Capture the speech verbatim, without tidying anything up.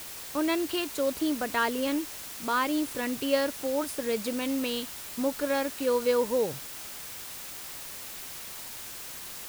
उन्हनि खे चोथीं battalion, ॿारहीं frontier force regiment में मुक़ररु कयो वियो हो।